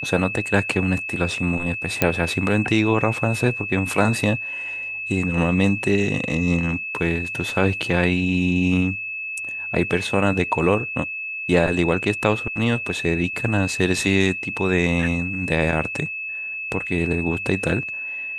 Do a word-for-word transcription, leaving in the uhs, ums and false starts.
O sea, no te creas que es un estilo así muy especial. O sea, simplemente digo rap francés porque en Francia y normalmente, eh, pues tú sabes que hay, hay personas de color, ¿no? Y al igual que Estados Unidos, pues se dedican a hacer ese tipo de, de arte porque les gusta y tal.